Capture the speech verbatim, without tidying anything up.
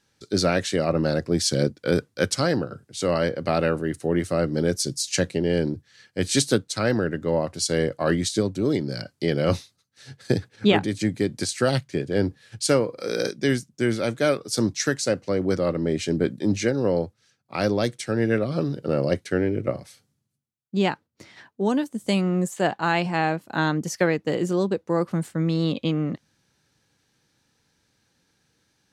is actually automatically set a, a timer. So I about every forty-five minutes, it's checking in. It's just a timer to go off to say, are you still doing that? You know, yeah. Or did you get distracted? And so uh, there's, there's, I've got some tricks I play with automation, but in general, I like turning it on and I like turning it off. Yeah. One of the things that I have um, discovered that is a little bit broken for me in